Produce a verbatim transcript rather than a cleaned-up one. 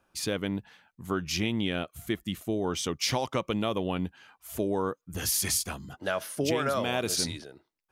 seven, Virginia fifty-four. So chalk up another one for the system. Now four and oh Madison this season.